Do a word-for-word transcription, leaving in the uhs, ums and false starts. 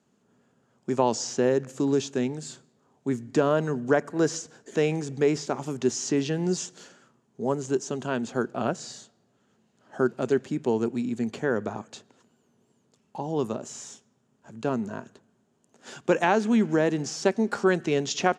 We've all said foolish things. We've done reckless things based off of decisions, ones that sometimes hurt us, hurt other people that we even care about. All of us have done that. But as we read in Second Corinthians chapter